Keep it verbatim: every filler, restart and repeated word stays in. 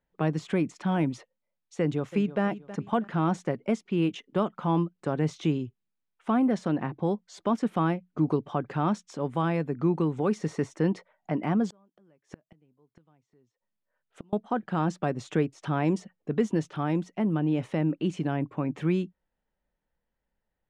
by the Straits Times. Send your feedback to podcast at s p h dot com dot s g. Find us on Apple, Spotify, Google Podcasts, or via the Google Voice Assistant and Amazon Alexa-enabled devices. For more podcasts by the Straits Times, the Business Times, and Money F M eighty-nine point three,